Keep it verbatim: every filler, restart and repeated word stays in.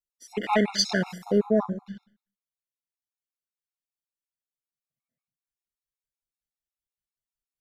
the kind of stuff we want.